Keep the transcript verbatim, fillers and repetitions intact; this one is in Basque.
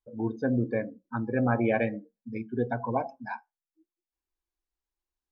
gurtzen duten Andre Mariaren deituretako bat da.